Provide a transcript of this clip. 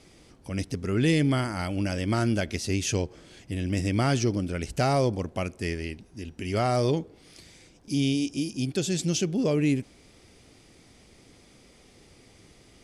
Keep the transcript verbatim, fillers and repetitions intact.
con este problema, a una demanda que se hizo en el mes de mayo contra el Estado por parte de, del privado, y, y, y entonces no se pudo abrir.